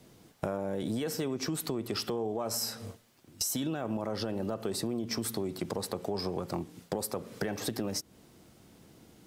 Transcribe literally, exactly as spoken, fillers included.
Если вы чувствуете, что у вас сильное обморожение, да, то есть вы не чувствуете просто кожу в этом, просто прям чувствительность